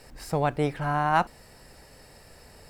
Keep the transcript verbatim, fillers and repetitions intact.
สวัสดีครับ